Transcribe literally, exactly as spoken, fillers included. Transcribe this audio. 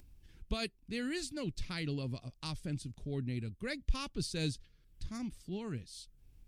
But there is no title of uh, offensive coordinator. Greg Papa says Tom Flores.